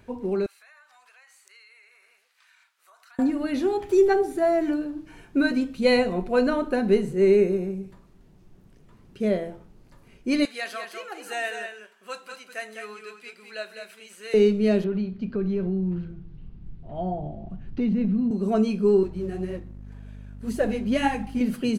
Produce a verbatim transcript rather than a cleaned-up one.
Pour le faire engraisser, votre agneau est gentil, mademoiselle, me dit Pierre en prenant un baiser. Pierre, il est bien gentil, mademoiselle, votre petit agneau, depuis que vous l'avez frisé. Et mis un joli petit collier rouge. Oh, taisez-vous, grand nigaud, dit Nanette. Vous savez bien qu'il frise